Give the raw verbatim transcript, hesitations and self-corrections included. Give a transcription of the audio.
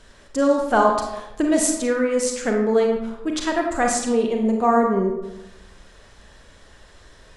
Dill felt the mysterious trembling which had oppressed me in the garden.